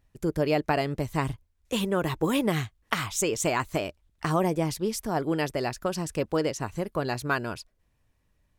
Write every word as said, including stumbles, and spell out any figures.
Tutorial para empezar. ¡Enhorabuena! Así se hace. Ahora ya has visto algunas de las cosas que puedes hacer con las manos.